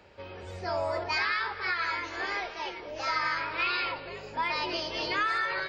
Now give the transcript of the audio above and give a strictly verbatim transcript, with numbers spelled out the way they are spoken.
सोदा पानी